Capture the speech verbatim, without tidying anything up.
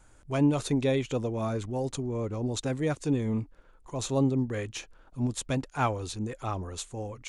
When not engaged otherwise, Walter would, almost every afternoon, cross London Bridge and would spend hours in the armourer's forge.